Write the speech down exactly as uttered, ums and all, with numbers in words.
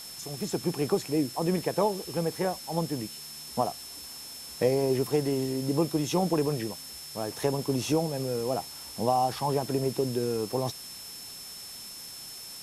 son fils le plus précoce qu'il a eu. En deux mille quatorze, je le mettrai en vente publique. Voilà. Et je ferai des, des bonnes conditions pour les bonnes juments. Voilà, très bonnes conditions, même, euh, voilà. On va changer un peu les méthodes de, pour l'instant.